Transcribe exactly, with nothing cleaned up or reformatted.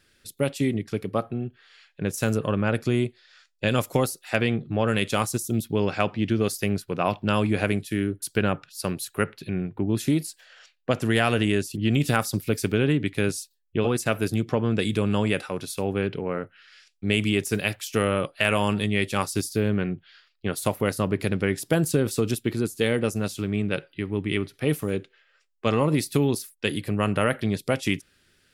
spreadsheet and you click a button and it sends it automatically. And of course, having modern H R systems will help you do those things without now you having to spin up some script in Google Sheets. But the reality is you need to have some flexibility because you always have this new problem that you don't know yet how to solve it, or maybe it's an extra add-on in your H R system and you know software is now becoming very expensive. So just because it's there doesn't necessarily mean that you will be able to pay for it. But a lot of these tools that you can run directly in your spreadsheets,